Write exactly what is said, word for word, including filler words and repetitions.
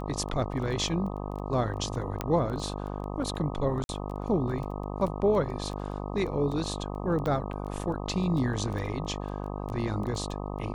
Its population, large though it was, was composed wholly of boys. The oldest were about fourteen years of age, the youngest eight